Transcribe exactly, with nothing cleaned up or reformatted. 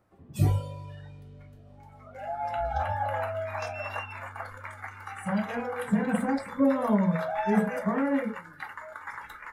Tenor saxophone is Nick Harding.